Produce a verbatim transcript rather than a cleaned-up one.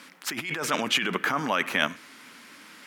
See, he doesn't want you to become like him.